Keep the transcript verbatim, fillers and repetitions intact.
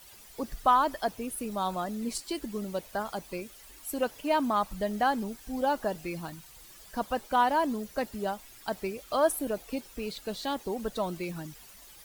ਉਤਪਾਦ ਅਤੇ ਸੇਵਾਵਾਂ ਨਿਸ਼ਚਿਤ ਗੁਣਵੱਤਾ ਅਤੇ ਸੁਰੱਖਿਆ ਮਾਪਦੰਡਾਂ ਨੂੰ ਪੂਰਾ ਕਰਦੇ ਹਨ, ਖਪਤਕਾਰਾਂ ਨੂੰ ਘਟੀਆ ਅਤੇ ਅਸੁਰੱਖਿਅਤ ਪੇਸ਼ਕਸ਼ਾਂ ਤੋਂ ਬਚਾਉਂਦੇ ਹਨ।